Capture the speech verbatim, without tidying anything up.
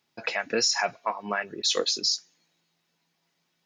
campus have online resources.